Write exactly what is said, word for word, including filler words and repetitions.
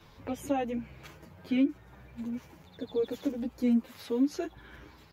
посадим. Тень. Такой, кто любит тень. Тут солнце.